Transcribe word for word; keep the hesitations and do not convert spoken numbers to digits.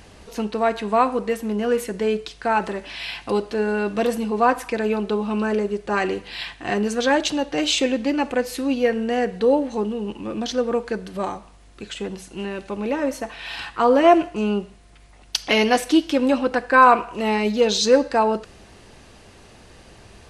Акцентувати увагу, де змінилися деякі кадри. От Березнігуватський район, Довгомеля, Віталій. Незважаючи на те, що людина працює недовго, ну, можливо, роки два, якщо я не помиляюся, але наскільки в нього така є жилка, от